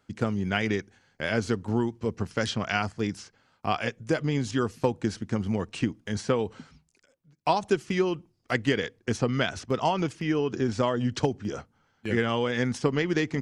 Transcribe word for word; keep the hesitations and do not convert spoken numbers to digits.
become united as a group of professional athletes, uh, that means your focus becomes more acute. And so off the field, I get it. It's a mess. But on the field is our utopia, yeah. you know, and so maybe they can